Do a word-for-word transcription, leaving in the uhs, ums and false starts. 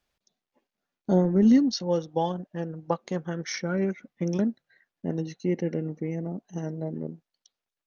Uh, Williams was born in Buckinghamshire, England, and educated in Vienna and London.